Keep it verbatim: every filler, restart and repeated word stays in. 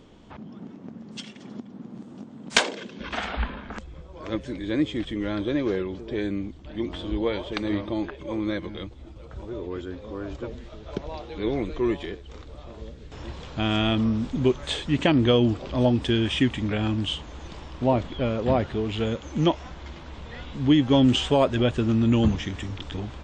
I don't think there's any shooting grounds anywhere who'll turn youngsters away and say no, you can't, you'll never go. We always encourage them. They all encourage it. Um, but you can go along to shooting grounds like uh, like us. Uh, not, we've gone slightly better than the normal shooting club.